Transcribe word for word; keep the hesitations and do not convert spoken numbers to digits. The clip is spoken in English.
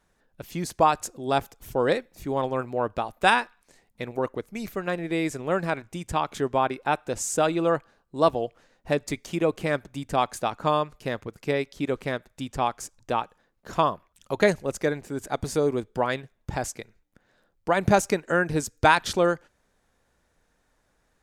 A few spots left for it. If you want to learn more about that and work with me for ninety days and learn how to detox your body at the cellular level, head to keto camp detox dot com, camp with a K, keto camp detox dot com. Okay, let's get into this episode with Brian Peskin. Brian Peskin earned his bachelor